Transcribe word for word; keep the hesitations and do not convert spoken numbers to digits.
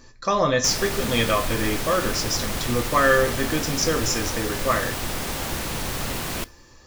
Colonists frequently adopted a barter system to acquire the goods and services they required.